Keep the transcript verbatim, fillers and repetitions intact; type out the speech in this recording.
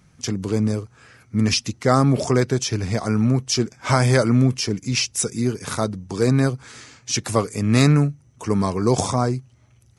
של ברנר, מן השתיקה המוחלטת של העלמות של, ההיעלמות של איש צעיר אחד ברנר, שכבר איננו, כלומר לא חי,